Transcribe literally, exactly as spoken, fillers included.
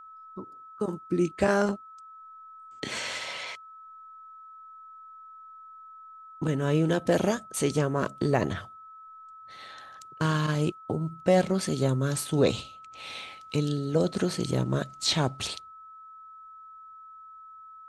complicado. Bueno, hay una perra, se llama Lana. Hay un perro, se llama Sue. El otro se llama Chaplin.